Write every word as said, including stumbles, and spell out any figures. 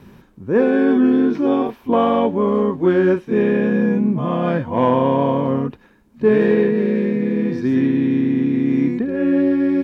There is a flower within my heart, Daisy, Daisy.